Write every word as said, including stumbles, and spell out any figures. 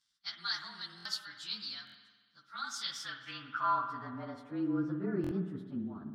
At my home in West Virginia, the process of being called to the ministry was a very interesting one.